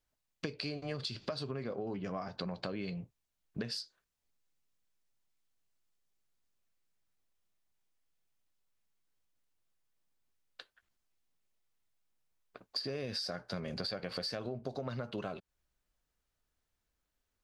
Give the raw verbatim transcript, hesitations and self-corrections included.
pequeño chispazo que uno diga, uy, ya va, esto no está bien. ¿Ves? Sí, exactamente, o sea, que fuese algo un poco más natural.